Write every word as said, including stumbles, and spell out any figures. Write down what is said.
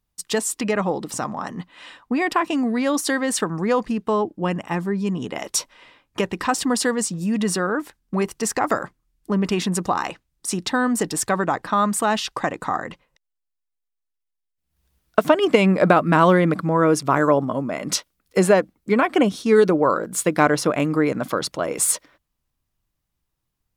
just to get a hold of someone. We are talking real service from real people whenever you need it. Get the customer service you deserve with Discover. Limitations apply. See terms at discover.com slash credit card. A funny thing about Mallory McMorrow's viral moment is that you're not going to hear the words that got her so angry in the first place.